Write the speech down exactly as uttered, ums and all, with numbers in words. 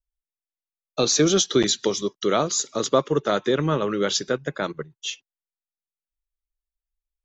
Els seus estudis postdoctorals els va portar a terme a la Universitat de Cambridge.